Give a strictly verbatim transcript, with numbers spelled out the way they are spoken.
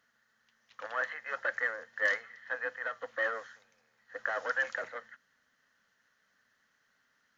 Como ese idiota que, que ahí salió tirando pedos y se cagó en el calzón.